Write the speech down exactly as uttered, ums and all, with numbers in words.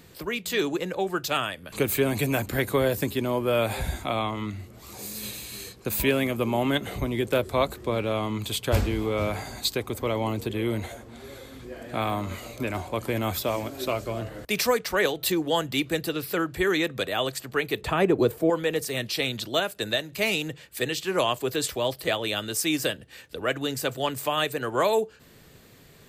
three two in overtime. Good feeling getting that breakaway. I think you know the um, the feeling of the moment when you get that puck, but um, just tried to uh, stick with what I wanted to do, and Um, you know, luckily enough, saw it, saw it going. Detroit trailed two one deep into the third period, but Alex DeBrincat tied it with four minutes and change left, and then Kane finished it off with his twelfth tally on the season. The Red Wings have won five in a row.